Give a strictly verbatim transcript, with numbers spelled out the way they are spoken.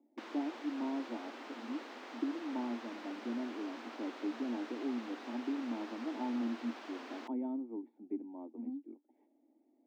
Şu an bir mağaza açtım. Benim mağazamdan genel olan içerikleri genelde oyunda şu an benim mağazamdan almanızı istiyorum. Yani ayağınız alışsın benim mağazama Hı-hı. istiyorum.